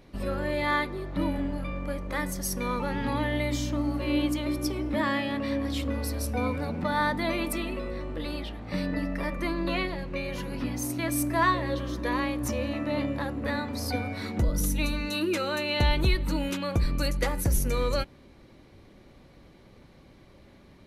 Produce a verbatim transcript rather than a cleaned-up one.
Ее я не думаю пытаться снова, но лишь увидев тебя, я очнулся, словно подойди ближе. Никогда не обижу, если скажешь, да, я тебе отдам все. После нее я не думал пытаться снова.